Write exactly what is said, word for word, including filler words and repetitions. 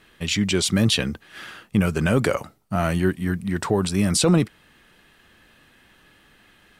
as you just mentioned, you know, the no-go. Uh, you're you're you're towards the end. So many